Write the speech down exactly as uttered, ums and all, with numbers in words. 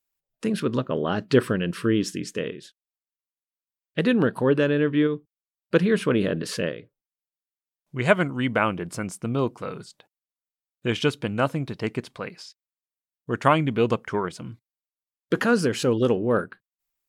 things would look a lot different in Freeze these days. I didn't record that interview, but here's what he had to say. We haven't rebounded since the mill closed. There's just been nothing to take its place. We're trying to build up tourism. Because there's so little work,